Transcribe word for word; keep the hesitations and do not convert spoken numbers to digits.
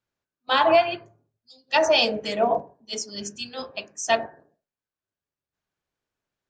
Margaret nunca se enteró de su destino exacto.